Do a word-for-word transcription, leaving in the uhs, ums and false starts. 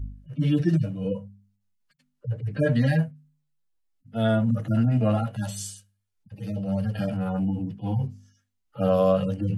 Setuju itu jago. Ketika dia uh, bertanding bola atas, ketika bolanya ke lambung itu, kalau lagi